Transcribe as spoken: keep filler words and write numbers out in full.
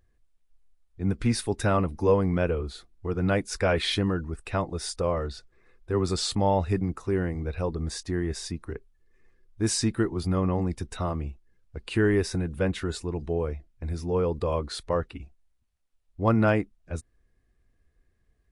In the peaceful town of Glowing Meadows, where the night sky shimmered with countless stars, there was a small hidden clearing that held a mysterious secret. This secret was known only to Tommy, a curious and adventurous little boy, and his loyal dog Sparky. One night, as